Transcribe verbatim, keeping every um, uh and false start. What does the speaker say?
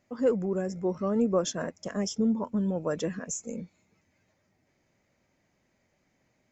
راه عبور از بحرانی باشد که اکنون با آن مواجه هستیم.